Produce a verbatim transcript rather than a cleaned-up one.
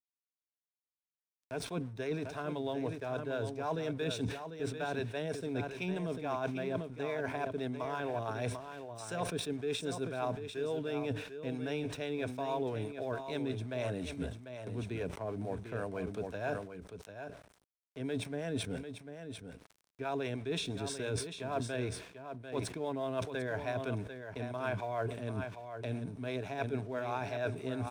That's what daily time alone with God does. Godly ambition is about advancing the kingdom of God. May up there happen in my life. Selfish ambition is about building and maintaining a following, or image management. It would be a probably more current way to put that. Image management. Image management. Godly ambition just says, God, may what's going on up there happen in my heart, and, and may it happen where I have influence.